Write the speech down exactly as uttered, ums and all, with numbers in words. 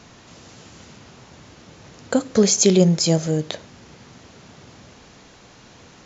как пластилин делают